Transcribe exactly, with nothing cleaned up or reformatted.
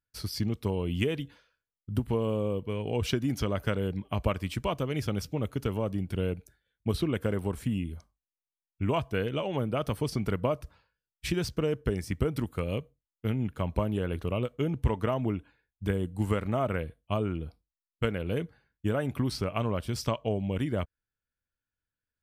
susținut-o ieri, după o ședință la care a participat, a venit să ne spună câteva dintre măsurile care vor fi luate. La un moment dat a fost întrebat și despre pensii, pentru că în campania electorală, în programul de guvernare al P N L, era inclusă anul acesta o mărire a